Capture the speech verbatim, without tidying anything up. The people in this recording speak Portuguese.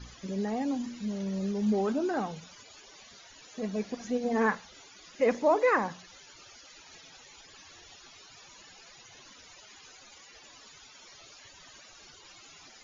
né? No, no, no molho, não. Você vai cozinhar, refogar.